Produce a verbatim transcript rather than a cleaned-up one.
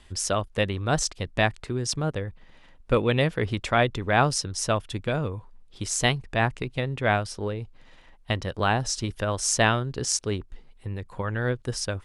himself that he must get back to his mother, but whenever he tried to rouse himself to go, he sank back again drowsily, and at last he fell sound asleep in the corner of the sofa.